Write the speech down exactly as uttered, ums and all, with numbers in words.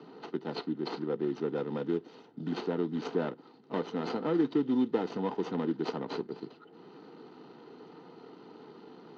به تصویر رسیده و به اجرا در اومده بیشتر و بیشتر آشنا هستن. آقای دکتر درود بر شما، خوش آمدید به سلام صبح بخیر.